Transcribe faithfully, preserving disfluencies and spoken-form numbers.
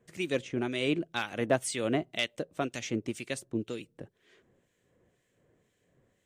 scriverci una mail a redazione at fantascientificast punto it.